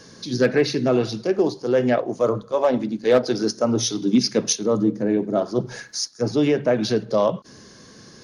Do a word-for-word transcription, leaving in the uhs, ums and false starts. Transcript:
w zakresie należytego ustalenia uwarunkowań wynikających ze stanu środowiska, przyrody i krajobrazu wskazuje także to,